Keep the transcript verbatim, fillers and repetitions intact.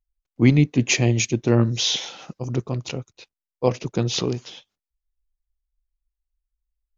We need to change the terms of the contract or to cancel it.